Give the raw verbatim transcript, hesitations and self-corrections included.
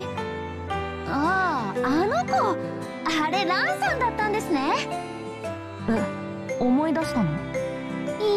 ああ、あの子、あれランさんだったんですね。え、思い出したの？